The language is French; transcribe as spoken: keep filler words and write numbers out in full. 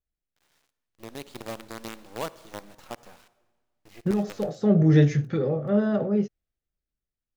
Le mec, il va me donner une droite, il va me mettre à terre. Je vais Non, sans, sans bouger, tu peux. Ah, oui.